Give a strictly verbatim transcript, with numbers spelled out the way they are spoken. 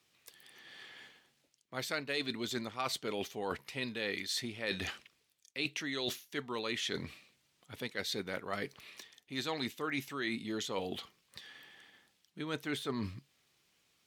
My son David was in the hospital for ten days. He had atrial fibrillation. I think I said that right. He is only thirty-three years old. We went through some